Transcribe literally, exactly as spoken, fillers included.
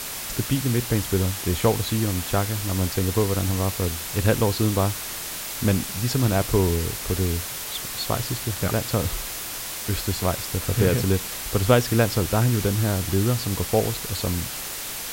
stabile midtbanespiller. Det er sjovt at sige om Xhaka, når man tænker på, hvordan han var for et halvt år siden bare. Men ligesom han er på, på det schweiziske ja. landshold, Østrig-Schweiz, der forfærder til lidt. På det schweiziske landshold, der er han jo den her leder, som går forrest, og som